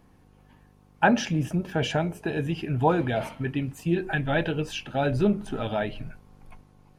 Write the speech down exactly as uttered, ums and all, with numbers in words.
Anschließend verschanzte er sich in Wolgast mit dem Ziel, ein weiteres Stralsund zu erreichen.